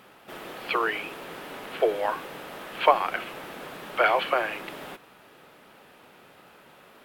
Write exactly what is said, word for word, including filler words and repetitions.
three, four, five. Baofeng.